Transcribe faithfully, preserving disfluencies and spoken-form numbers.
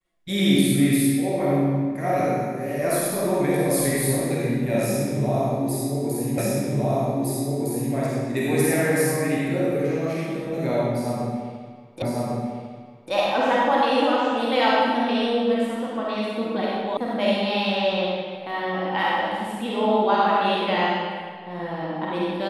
Isso, isso. Pô, mas, cara, é, é assustador mesmo as feições daquele piazinho lá. Putz, pô, gostei demais. Putz, pô, gostei demais. E depois tem a versão americana que eu já não achei tão legal, sabe? Sabe? É, o japonês eu acho bem legal, porque também a versão japonesa do Black Bottom também é, ah, ah, que inspirou o Água Negra ah, americano.